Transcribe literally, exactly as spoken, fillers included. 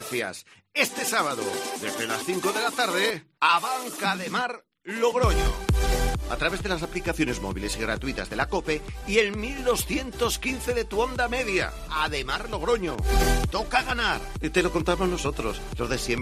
Este sábado, desde las cinco de la tarde, a Banca de Mar, Logroño. A través de las aplicaciones móviles y gratuitas de la COPE y el mil doscientos quince de tu onda media. Ademar Logroño. Toca ganar. Y te lo contamos nosotros, los de siempre.